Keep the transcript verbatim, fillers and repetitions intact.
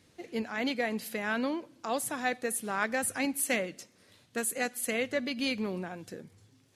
in einiger Entfernung außerhalb des Lagers ein Zelt, das er Zelt der Begegnung nannte.